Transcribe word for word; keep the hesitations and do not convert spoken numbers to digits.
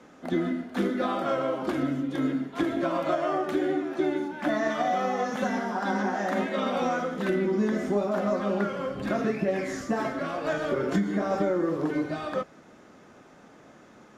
Nothing can stop the two-car barrel.